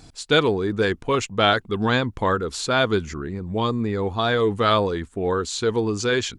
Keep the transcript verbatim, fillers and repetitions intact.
Steadily they pushed back the rampart of savagery and won the Ohio Valley for civilization.